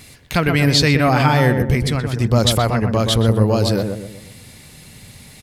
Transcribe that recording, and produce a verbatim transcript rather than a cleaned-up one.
come to me and say, you know, I hired or paid two hundred fifty bucks, five hundred bucks, whatever it was.